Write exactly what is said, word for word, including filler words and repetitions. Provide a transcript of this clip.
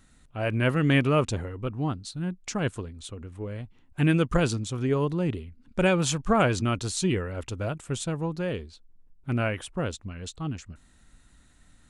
I had never made love to her but once, in a trifling sort of way, and in the presence of the old lady, but I was surprised not to see her after that for several days, and I expressed my astonishment.